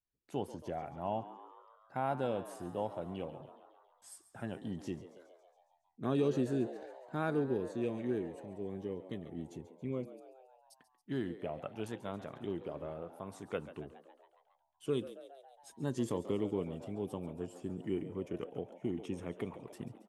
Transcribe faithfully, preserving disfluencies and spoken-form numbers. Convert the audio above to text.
作词家，然后他的词都很有很有意境，然后尤其是他如果是用粤语创作，那就更有意境，因为粤语表达就是刚刚讲的粤语表达的方式更多，所以那几首歌如果你听过中文再去听粤语，会觉得哦粤语其实还更好听。